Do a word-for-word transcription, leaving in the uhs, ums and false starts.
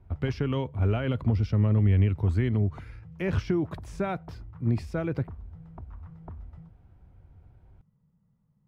הפה שלו, הלילה, כמו ששמענו מיניר קוזין, הוא איכשהו קצת ניסה לתקן